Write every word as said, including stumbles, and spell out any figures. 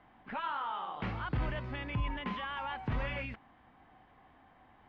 Call. I put a penny in the jar, I swear he's